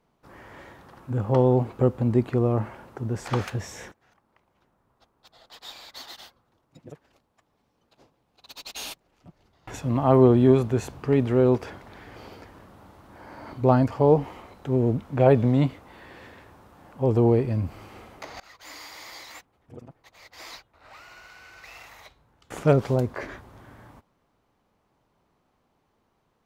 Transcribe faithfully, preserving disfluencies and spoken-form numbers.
the hole perpendicular to the surface. So now I will use this pre-drilled blind hole to guide me all the way in. Felt like